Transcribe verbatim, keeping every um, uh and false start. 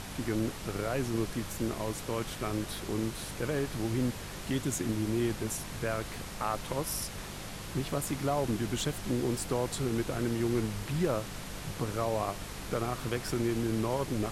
wichtigen Reisenotizen aus Deutschland und der Welt. Wohin geht es in die Nähe des Berg Athos? Nicht, was Sie glauben. Wir beschäftigen uns dort mit einem jungen Bierbrauer. Danach wechseln wir in den Norden nach